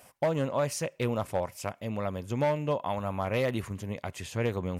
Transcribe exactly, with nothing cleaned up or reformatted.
Onion O S è una forza, emula mezzo mondo, ha una marea di funzioni accessorie come un